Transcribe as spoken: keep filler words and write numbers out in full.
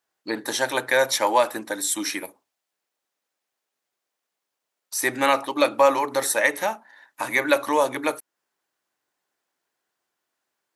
انت شكلك كده اتشوقت انت للسوشي ده. سيبني انا اطلب لك بقى الاوردر ساعتها. هجيب لك رو هجيب لك.